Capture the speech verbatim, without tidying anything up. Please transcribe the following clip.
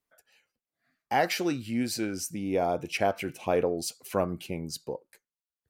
actually uses the uh, the chapter titles from King's book.